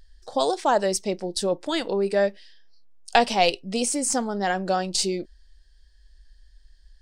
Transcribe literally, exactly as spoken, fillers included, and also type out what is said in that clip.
qualify those people to a point where we go, okay, this is someone that I'm going to